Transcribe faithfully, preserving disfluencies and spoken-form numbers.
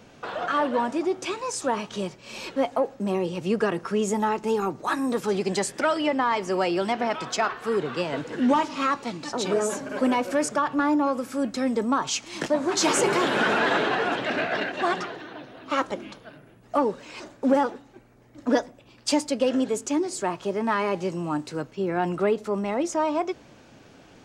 I wanted a tennis racket. But, oh, Mary, have you got a Cuisinart? They are wonderful. You can just throw your knives away. You'll never have to chop food again. What happened, oh, Jess? Well, when I first got mine, all the food turned to mush. But when... Jessica! What happened? Oh, well, well, Chester gave me this tennis racket, and I, I didn't want to appear ungrateful, Mary, so I had to...